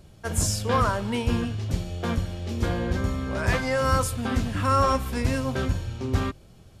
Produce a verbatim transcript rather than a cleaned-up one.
That's what I need. When you ask me how I feel,